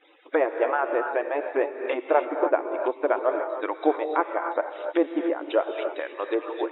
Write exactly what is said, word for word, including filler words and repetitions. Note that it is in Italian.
Per chiamate, sms e traffico dati costeranno all'estero come a casa per chi viaggia all'interno dell'U E.